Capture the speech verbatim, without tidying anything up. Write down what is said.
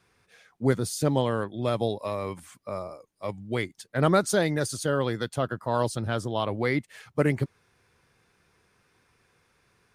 with a similar level of uh, of weight. And I'm not saying necessarily that Tucker Carlson has a lot of weight, but in